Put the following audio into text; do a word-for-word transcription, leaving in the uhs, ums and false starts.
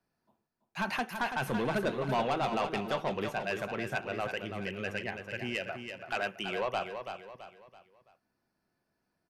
ถ้าถ้าถ้าสมมติว่าถ้าเกิดมองว่าเราเราเป็นเจ้าของบริษัทอะไรสักบริษัทแล้วเราจะ implement อะไรสักอย่างที่แบบการันตีว่าแบบ